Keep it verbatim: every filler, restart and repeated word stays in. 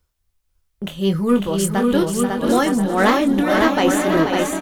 ঘেঁহুৰ বস্তাটোত মই মৰা এন্দুৰ এটা পাইছিলোঁ।